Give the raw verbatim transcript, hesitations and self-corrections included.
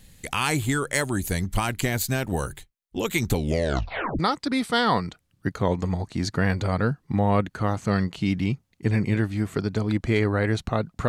I Hear Everything Podcast Network. Looking to learn. Not to be found, recalled the Mulkeys' granddaughter, Maud Cawthorn Keedy, in an interview for the W P A Writers Pod.